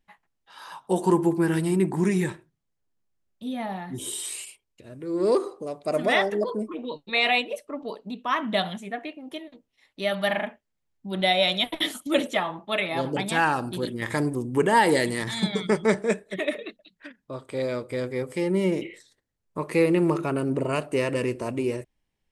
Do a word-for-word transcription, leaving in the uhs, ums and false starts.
Oh, kerupuk merahnya ini gurih ya? Iya. Ih, aduh, lapar Sebenarnya tuh banget kok nih. kerupuk merah ini kerupuk di Padang sih, tapi mungkin ya berbudayanya bercampur ya, Ya makanya jadi bercampurnya kan bu- budayanya. mm-mm. Oke, oke, oke, oke. Ini, oke, ini makanan berat ya dari tadi ya.